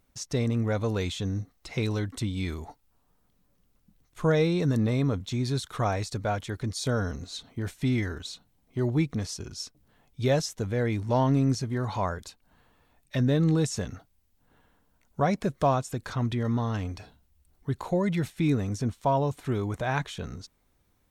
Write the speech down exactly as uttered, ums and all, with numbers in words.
Sustaining revelation tailored to you. Pray in the name of Jesus Christ about your concerns, your fears, your weaknesses, yes, the very longings of your heart, and then listen. Write the thoughts that come to your mind. Record your feelings and follow through with actions.